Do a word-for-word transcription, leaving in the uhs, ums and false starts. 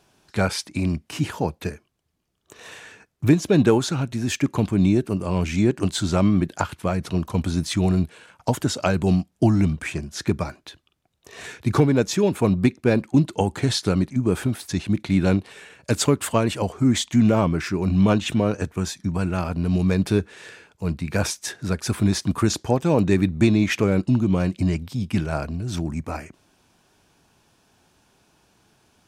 Gast in Quijote. Vince Mendoza hat dieses Stück komponiert und arrangiert und zusammen mit acht weiteren Kompositionen auf das Album Olympians gebannt. Die Kombination von Big Band und Orchester mit über fünfzig Mitgliedern erzeugt freilich auch höchst dynamische und manchmal etwas überladene Momente, und die Gastsaxophonisten Chris Potter und David Binney steuern ungemein energiegeladene Soli bei.